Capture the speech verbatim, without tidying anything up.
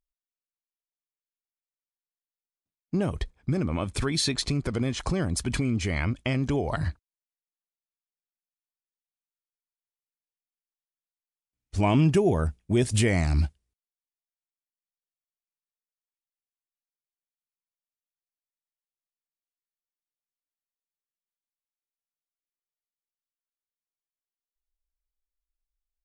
Note, minimum of three sixteenths of an inch clearance between jamb and door. Plum door with jamb.